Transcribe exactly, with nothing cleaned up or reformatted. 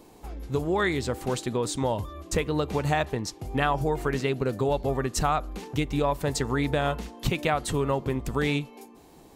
The Warriors are forced to go small. Take a look what happens. Now Horford is able to go up over the top, get the offensive rebound, kick out to an open three.